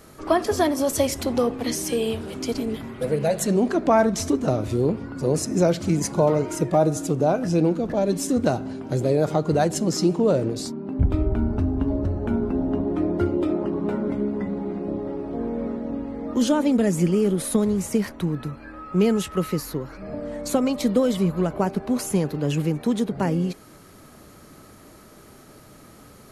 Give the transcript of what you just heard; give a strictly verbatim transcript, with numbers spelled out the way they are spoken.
Quantos anos você estudou para ser veterinário? Na verdade, você nunca para de estudar, viu? Então, vocês acham que escola você para de estudar? Você nunca para de estudar. Mas daí na faculdade são cinco anos. O jovem brasileiro sonha em ser tudo, menos professor. Somente dois vírgula quatro por cento da juventude do país